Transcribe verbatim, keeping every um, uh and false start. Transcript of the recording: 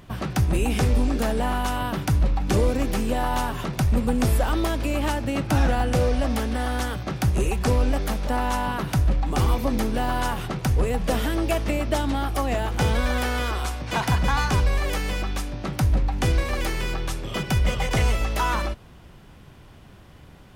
Mihengungala Dorigia Nubanisama Gehade Pura Lola Mana Egola Kata Mavamula Oya Dahangate Dama Oya